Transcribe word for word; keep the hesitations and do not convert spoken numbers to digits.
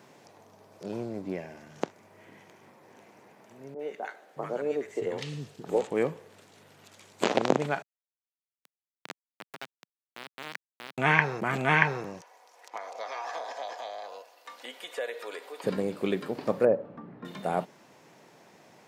Ini dia. Ini tak bakar ini sih ya. Apa yo? Ini enggak. Mangan, mangan. Iki jari kulitku jenenge kulitku geprek. Tap